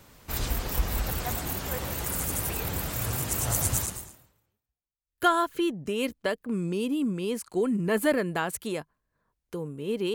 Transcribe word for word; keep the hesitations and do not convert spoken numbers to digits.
کافی دیر تک میری میز کو نظر انداز کیا تو میرے